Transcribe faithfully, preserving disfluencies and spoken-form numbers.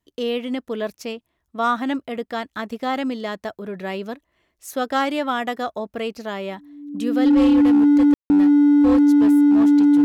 ഏഴിന് പുലർച്ചെ വാഹനം എടുക്കാൻ അധികാരമില്ലാത്ത ഒരു ഡ്രൈവർ സ്വകാര്യ വാടക ഓപ്പറേറ്ററായ ഡ്യുവൽവേയുടെ മുറ്റത്ത് നിന്ന് കോച്ച് ബസ് മോഷ്ടിച്ചു.